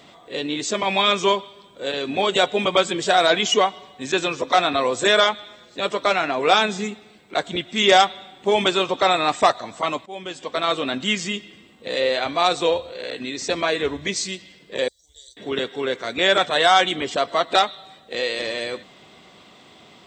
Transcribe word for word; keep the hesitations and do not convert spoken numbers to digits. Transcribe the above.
E, nilisema mwanzo e, moja ya pombe ambazo zimeshahalalishwa ni zile zinazotokana na rozera, zinazotokana na ulanzi, lakini pia pombe zinazotokana na nafaka, mfano pombe zitokanazo na ndizi e, ambazo e, nilisema ile Rubisi e, kule kule Kagera tayari imeshapata e,